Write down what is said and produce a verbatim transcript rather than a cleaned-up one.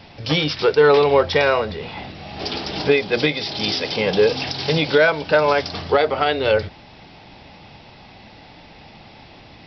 geese, but they're a little more challenging. Big, the biggest geese, I can't do it. And you grab them kind of like right behind the